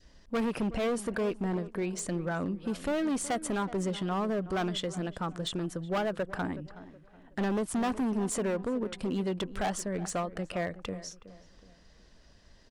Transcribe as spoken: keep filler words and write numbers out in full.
Where he compares the great men of Greece and Rome, he fairly sets in opposition all their blemishes and accomplishments of whatever kind, and omits nothing considerable which can either depress or exalt their characters.